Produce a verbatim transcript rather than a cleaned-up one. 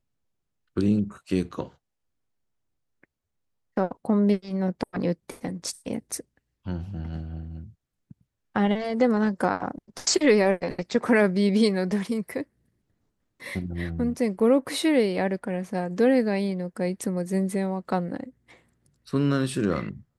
ドリンク系か。そう、コンビニのとこに売ってたちっちゃいやつ。うん、うん、あれ、でもなんか、種類あるよね。チョコラ ビービー のドリンク。うん、うん。本当にご、ろく種類あるからさ、どれがいいのかいつも全然わかんない。そんなに種類あるの？